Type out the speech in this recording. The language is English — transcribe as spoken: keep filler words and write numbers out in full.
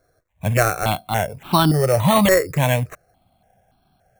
I've got a, a fun little helmet, kind of